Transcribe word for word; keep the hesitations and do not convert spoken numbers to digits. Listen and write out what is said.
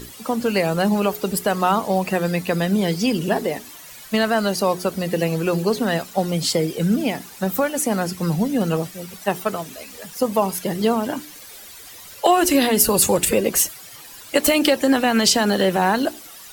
kontrollerande. Hon vill ofta bestämma och hon kräver mycket av mig, men jag gillar det. Mina vänner sa också att de inte längre vill umgås med mig om min tjej är med. Men förr eller senare så kommer hon ju undra varför jag inte träffar dem längre. Så vad ska jag göra? Åh, jag tycker det här är så svårt, Felix. Jag tänker att dina vänner känner dig väl.